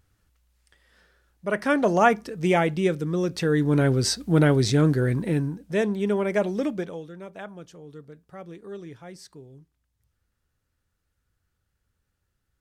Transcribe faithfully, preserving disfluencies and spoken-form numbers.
But I kind of liked the idea of the military when I was when I was younger. And, and then, you know, when I got a little bit older, not that much older, but probably early high school,